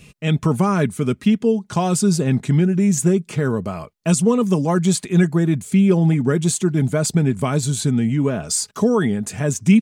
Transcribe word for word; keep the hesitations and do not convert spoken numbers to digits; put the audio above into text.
and provide for the people, causes, and communities they care about. As one of the largest integrated fee-only registered investment advisors in the U S, Corient has deep